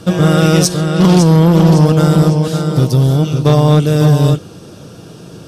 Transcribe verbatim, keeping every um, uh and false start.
مسنونم به دنبال